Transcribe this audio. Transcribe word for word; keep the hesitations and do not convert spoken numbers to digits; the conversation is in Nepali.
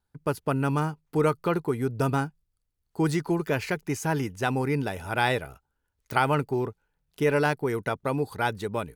पचपन्नमा पुरक्कडको युद्धमा कोझिकोडका शक्तिशाली जामोरिनलाई हराएर त्रावणकोर केरलाको एउटा प्रमुख राज्य बन्यो।